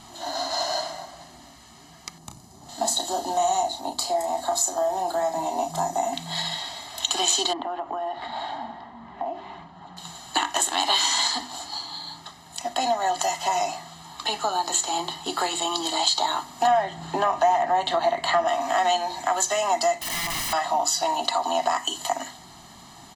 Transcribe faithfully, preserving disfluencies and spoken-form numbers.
Must have looked mad, me tearing across the room and grabbing her neck like that. At least you didn't do it at work. Hey? No, it doesn't matter. It's been a real decade. People understand. You're grieving and you lashed out. No, not that. Rachel had it coming. I mean, I was being a dick on my horse when you told me about Ethan.